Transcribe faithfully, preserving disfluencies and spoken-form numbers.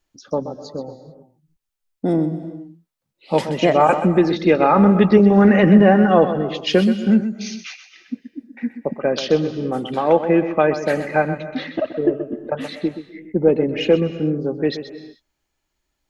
Transformation. Hm. Auch nicht ja. warten, bis sich die Rahmenbedingungen ändern, auch nicht schimpfen. Obgleich Schimpfen manchmal auch hilfreich sein kann, dann über dem Schimpfen so ein bisschen